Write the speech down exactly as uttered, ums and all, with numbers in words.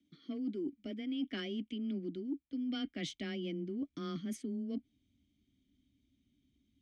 ಹೌದು, ಬದನೆಕಾಯಿ ತಿನ್ನುವುದು ತುಂಬಾ ಕಷ್ಟ ಎಂದು ಆ ಹಸು ಒಪ್ಪಿಕೊಂಡಿತು.